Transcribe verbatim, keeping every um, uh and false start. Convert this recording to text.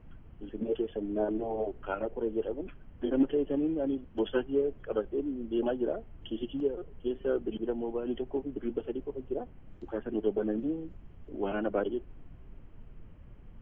Finfinnee keessa naannoo Gaaraa Qoree jedhamu nama ta'etaniin ani boorsaa kiyya qabatee deemaa jira. Kiisii kiyya keessa bilbila moobaalii tokkoo fi birrii sadii qofa jira. Dhukaasa nu bananii waraana baay'ee